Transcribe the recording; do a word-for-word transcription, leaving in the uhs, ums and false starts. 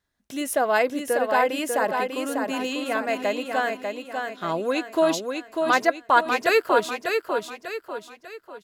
इतली सवाय भितर गाडी सारकी करून दिली ह्या मॅकॅनिकान. हांवूय खूश, म्हाजें पाकीटूय खूश.